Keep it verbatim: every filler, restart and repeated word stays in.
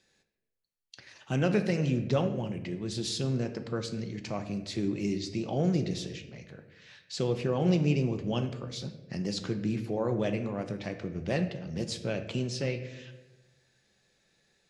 Another thing you don't want to do is assume that the person that you're talking to is the only decision maker. So if you're only meeting with one person, and this could be for a wedding or other type of event, a mitzvah, a kinseh,